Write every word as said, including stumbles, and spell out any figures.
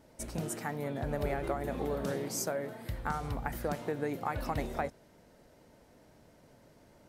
Kings Canyon, and then we are going to Uluru, so um, I feel like they're the iconic places.